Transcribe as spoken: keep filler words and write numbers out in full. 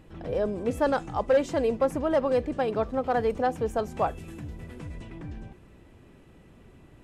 Mission operation impossible एवं एथि पई गठन करा जायतिला स्पेशल स्क्वाड।